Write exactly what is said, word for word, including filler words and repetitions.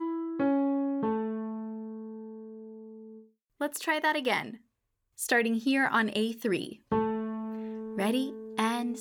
Let's try that again, starting here on A three. Ready and